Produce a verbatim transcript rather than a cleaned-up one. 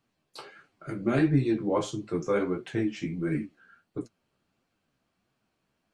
And maybe it wasn't that they were teaching me, but